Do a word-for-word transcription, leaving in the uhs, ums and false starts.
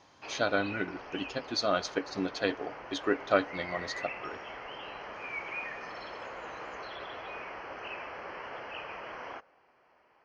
Shadow moved, but he kept his eyes fixed on the table, his grip tightening on his cutlery.